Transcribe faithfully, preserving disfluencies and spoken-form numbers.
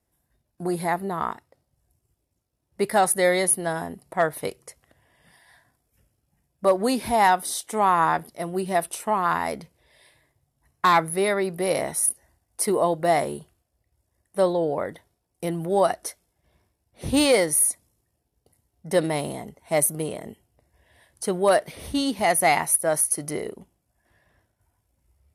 We have not. Because there is none perfect. But we have strived and we have tried our very best to obey the Lord in what His demand has been, to what He has asked us to do.